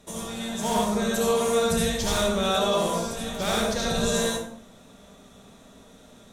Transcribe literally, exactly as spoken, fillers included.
مهر ذرت کربلا بر کف